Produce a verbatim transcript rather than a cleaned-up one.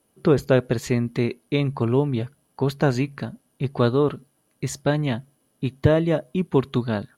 Está presente en Colombia, Costa Rica, Ecuador, España, Italia y Portugal.